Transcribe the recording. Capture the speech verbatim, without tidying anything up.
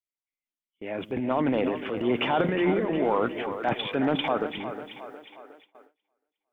He has been nominated for the Academy Award for Best Cinematography.